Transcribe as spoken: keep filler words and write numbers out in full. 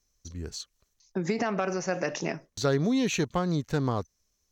S B S. Witam bardzo serdecznie. Zajmuje się Pani temat